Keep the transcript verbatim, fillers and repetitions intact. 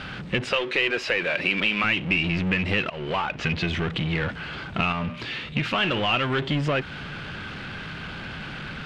It's okay to say that. He, he might be. He's been hit a lot since his rookie year. Um, you find a lot of rookies like